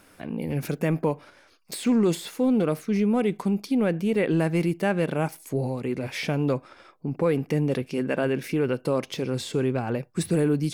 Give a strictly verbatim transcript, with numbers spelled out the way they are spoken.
Nel frattempo, sullo sfondo, la Fujimori continua a dire la verità verrà fuori, lasciando un po' intendere che darà del filo da torcere al suo rivale. Questo lei lo dice